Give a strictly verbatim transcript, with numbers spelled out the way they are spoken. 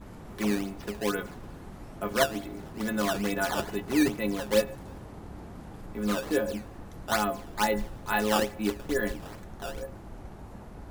being supportive of refugees, even though I may not actually do anything with it, even though I should. Um, I I like the appearance of it.